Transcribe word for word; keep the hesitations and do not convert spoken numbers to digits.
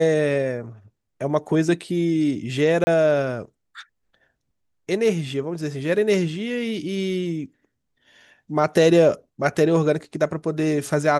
é, é uma coisa que gera energia, vamos dizer assim, gera energia e, e matéria, matéria orgânica que dá para poder fazer